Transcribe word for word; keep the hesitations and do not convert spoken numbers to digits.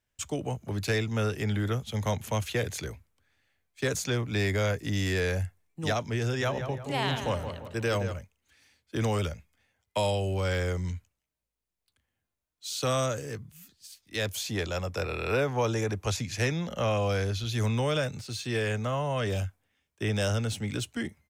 horoskoper, hvor vi talte med en lytter, som kom fra Fjerritslev. Fjerritslev ligger i... Øh, Jam, jeg hedder Jammerbugt Kommune, ja, tror jeg. Det er der omkring. Det er Nordjylland. Og øh, så... Øh, jeg siger et eller andet, da, da, da, da, hvor ligger det præcis henne? Og øh, så siger hun Nordjylland, så siger jeg, nå ja, det er i nærheden af Smilets by.